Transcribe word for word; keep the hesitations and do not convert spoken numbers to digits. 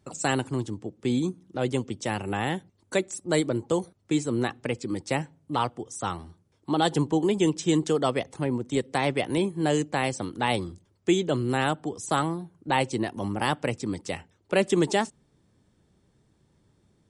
សិក្សានៅក្នុងចម្ពោះពីរដោយយើងពិចារណាកិច្ចស្ដីបន្ទោសពីសំណាក់ព្រះជាម្ចាស់ដល់ពួកសង្ឃមកដល់ចម្ពោះនេះយើងឈានចូលដល់វគ្គថ្មីមួយទៀតតែវគ្គនេះនៅតែសម្ដែងពីដំណើរពួកសង្ឃដែលជាអ្នកបម្រើព្រះជាម្ចាស់ព្រះជាម្ចាស់